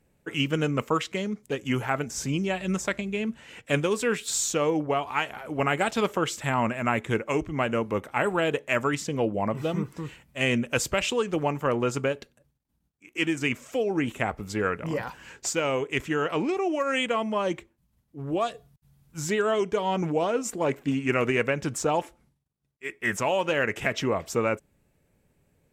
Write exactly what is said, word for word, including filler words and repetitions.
even in the first game that you haven't seen yet in the second game. And those are so well, I, when I got to the first town and I could open my notebook, I read every single one of them. And especially the one for Elizabeth, it is a full recap of Zero Dawn. Yeah. So if you're a little worried on like what Zero Dawn was, like the, you know, the event itself, it, it's all there to catch you up. So that's